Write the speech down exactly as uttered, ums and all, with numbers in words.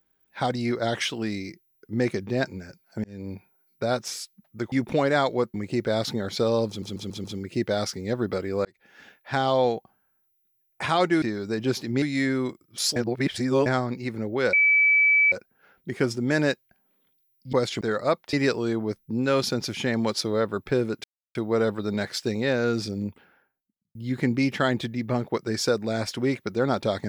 how do you actually make a dent in it? I mean, that's the, you point out what we keep asking ourselves and, and, and, and we keep asking everybody, like how, how do they just immediately you slow down even a whit? Because the minute you question, they're up immediately with no sense of shame whatsoever, pivot to whatever the next thing is. And you can be trying to debunk what they said last week, but they're not talking